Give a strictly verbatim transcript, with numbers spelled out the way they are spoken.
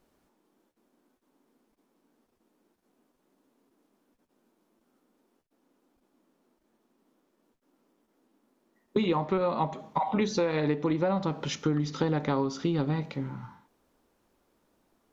Oui, on peut, on peut- en plus, euh, elle est polyvalente, on peut- je peux illustrer la carrosserie avec. euh.